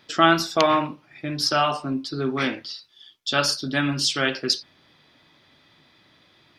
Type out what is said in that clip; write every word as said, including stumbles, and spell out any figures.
transform himself into the wind, just to demonstrate his